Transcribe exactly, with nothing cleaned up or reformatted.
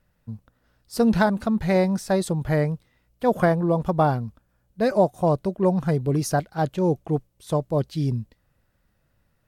ซึ่งท่านคำแพงไซสมแพงเจ้าแขวงหลวงพระบางได้ออกข้อตกลงให้บริษัทอาโจกรุ๊ปสป.จีน